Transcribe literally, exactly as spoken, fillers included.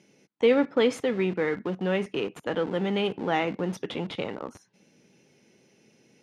They replace the reverb with noise gates that eliminate lag when switching channels.